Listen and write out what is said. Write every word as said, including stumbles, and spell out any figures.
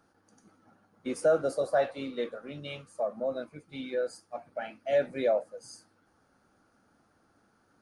He served the society, later renamed, for more than fifty years, occupying every office.